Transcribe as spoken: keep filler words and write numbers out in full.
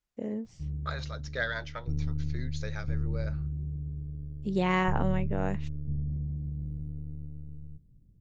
Yes. I just like to go around trying the different foods they have everywhere. Yeah, oh my gosh.